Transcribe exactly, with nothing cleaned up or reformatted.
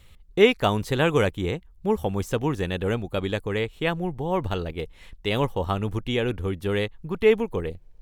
এই কাউন্সেলৰগৰাকীয়ে মোৰ সমস্যাবোৰ যেনেদৰে মোকাবিলা কৰে সেয়া মোৰ বৰ ভাল লাগে। তেওঁৰ সহানুভূতি আৰু ধৈৰ্য্যৰে গোটেইবোৰ কৰে।